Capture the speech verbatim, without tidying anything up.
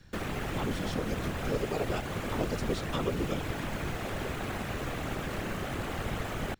মানুষের সঙ্গে যুক্ত হতে পারাটা আমার কাছে বেশ আনন্দদায়ক।